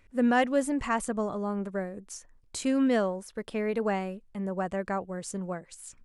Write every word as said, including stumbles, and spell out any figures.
The mud was impassable along the roads. Two mills were carried away, and the weather got worse and worse.